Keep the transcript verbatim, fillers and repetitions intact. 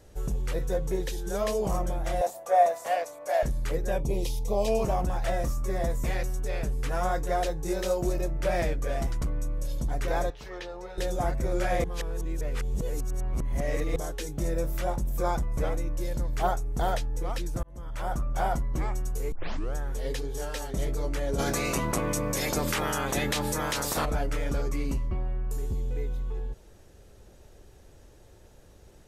If that bitch low, I'ma ass fast. Ass fast. If that bitch cold, I'ma ass dance. Ass dance. Now I gotta deal her with a bad bag. I gotta treat her really like a lady. Hey, they about to get a flop, flop. Gotta get them up, up. Bitches on my up, up. Ain't go shine, ain't go melody. Ain't go fly, ain't go fly. Sound like melody.